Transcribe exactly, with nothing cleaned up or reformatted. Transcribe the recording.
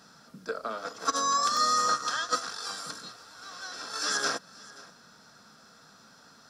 The, uh,